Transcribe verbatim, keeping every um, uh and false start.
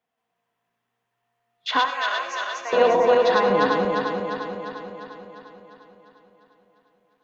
China is a stable China.